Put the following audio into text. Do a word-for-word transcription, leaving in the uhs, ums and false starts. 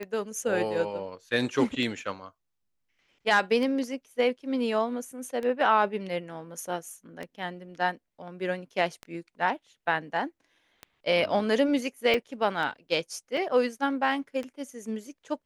de onu söylüyordum. Oo, senin çok iyiymiş ama. Ya benim müzik zevkimin iyi olmasının sebebi abimlerin olması aslında. Kendimden on bir on iki yaş büyükler benden. Ee, Hı. onların müzik zevki bana geçti. O yüzden ben kalitesiz müzik çok